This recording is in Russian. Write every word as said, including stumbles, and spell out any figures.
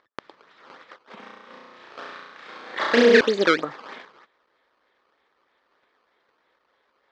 Вид из рыбы.